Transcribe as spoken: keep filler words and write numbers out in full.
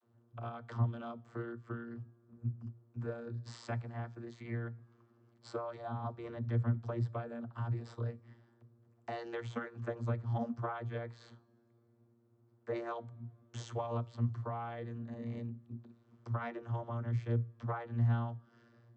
uh, coming up for, for the second half of this year. So yeah, I'll be in a different place by then, obviously. And there's certain things like home projects. They help swell up some pride and, and pride in home ownership, pride in how